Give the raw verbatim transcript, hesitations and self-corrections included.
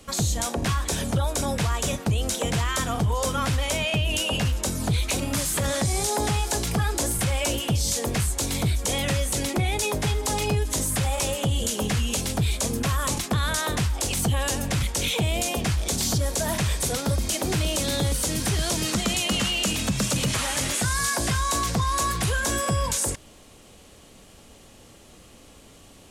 I don't know why you think you got a hold on me. And it's a little late for conversations. There isn't anything for you to say. And my eyes hurt, head shiver. So look at me and listen to me. Because I don't want to.